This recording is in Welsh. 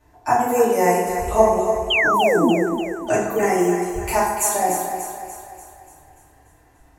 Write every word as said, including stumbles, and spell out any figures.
Anifeiliaid pop o fwn yn gwneud cartref.